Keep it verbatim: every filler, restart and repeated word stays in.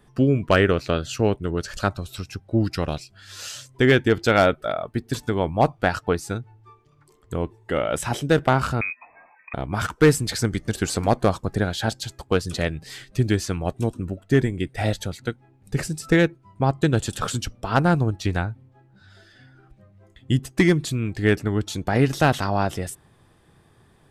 бүүн баяр болоод шууд нөгөө цахилгаан тосрч гүүж ороод тэгээд явж байгаа бидэрт нөгөө мод байхгүйсэн. Нөгөө салан дээр баахан мах байсан ч гэсэн биднэрт ерөөсөн мод байхгүй тэрийг шаарч чадахгүйсэн ч харин тэнд байсан моднууд нь бүгдээр ингээд тайрч болдог. Тэгсэн чи тэгээд модын очиж зогсон чи банан унж гинэ. Иддэг юм чин тэгээд нөгөө чин баярлал аваал яс.